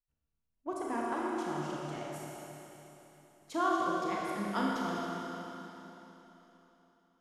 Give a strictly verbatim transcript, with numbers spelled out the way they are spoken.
What about uncharged objects? Charged objects and uncharged